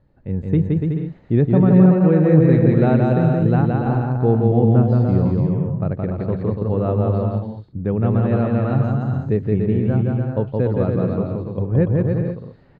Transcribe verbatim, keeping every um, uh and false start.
en sí, sí, sí. Y de esta manera puede regular la acomodación para que nosotros podamos de una manera más definida observar los objetos.